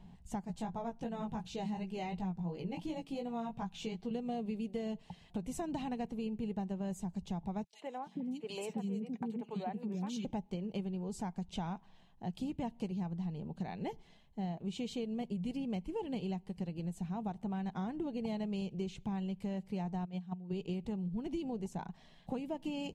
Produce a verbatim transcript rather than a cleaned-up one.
සාකච්ඡා පවත්වනවා පක්ෂය හැරගිය අයට ආපහු එන්න කියලා කියනවා පක්ෂය තුලම විවිධ ප්‍රතිසන්ධානගත වීම පිළිබඳව සාකච්ඡා පවත්වනවා. ඉතින් මේ සතියේදී අපිට පුළුවන් විපක්ෂ පැත්තෙන් එවැනි වූ සාකච්ඡා කිහිපයක් කෙරෙහි අවධානය යොමු කරන්න. විශේෂයෙන්ම ඉදිරි මැතිවරණ ඉලක්ක කරගෙන සහ වර්තමාන ආණ්ඩුව ගෙන යන මේ දේශපාලනික ක්‍රියාදාමයේ හමුවේ එයට මුහුණ දීම උදෙසා කොයි වගේ